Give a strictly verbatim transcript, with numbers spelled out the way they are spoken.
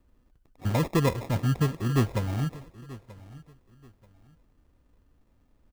Der Hersteller ist nach Intel Eagle benannt.